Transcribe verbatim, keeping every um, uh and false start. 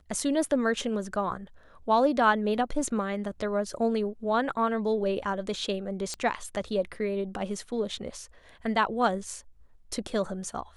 As soon as the merchant was gone, Wali Dad made up his mind that there was only one honorable way out of the shame and distress that he had created by his foolishness, and that was to kill himself.